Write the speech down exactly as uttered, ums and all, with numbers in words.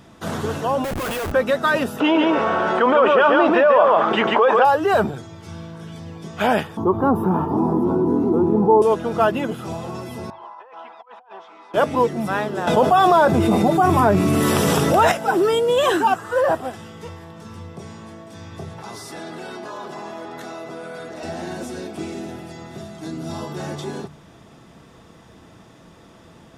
Pessoal, motorinho, eu peguei com a skin que o meu genro me deu, ó. Que, que coisa linda. Ai, tô cansado. Desembolou aqui um cadinho. É bruto. Vai lá. Vamos pra mais, bicho. Vamos pra mais. Oi, menino.